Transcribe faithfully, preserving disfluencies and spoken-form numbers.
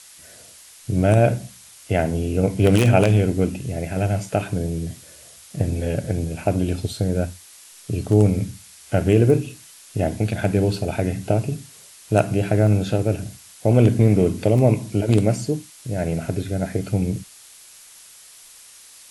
ما يعني يم- يمليه عليه رجولتي. يعني هل انا هستحمل ان ان ان الحد اللي يخصني ده يكون available؟ يعني ممكن حد يبص على حاجه بتاعتي؟ لا، دي حاجه انا اللي شغالها. هما الاتنين دول طالما لم يمسوا، يعني محدش جه ناحيتهم.